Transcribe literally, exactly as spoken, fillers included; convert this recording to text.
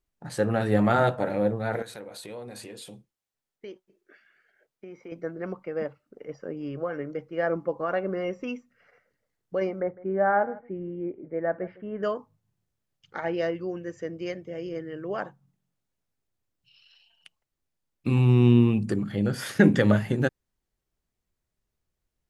hacer unas llamadas para ver unas reservaciones y eso. Sí, sí, sí, tendremos que ver eso y bueno, investigar un poco. Ahora que me decís, voy a investigar si del apellido hay algún descendiente ahí en el lugar. Mm, ¿te imaginas? ¿Te imaginas?